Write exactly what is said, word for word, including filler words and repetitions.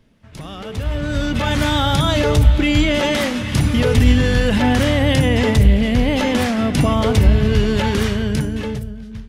पागल बनायो प्रिय यो दिल है रे पागल।